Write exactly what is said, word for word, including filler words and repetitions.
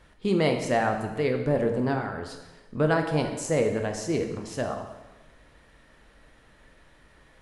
He makes out that they are better than ours, but I can't say that I see it myself.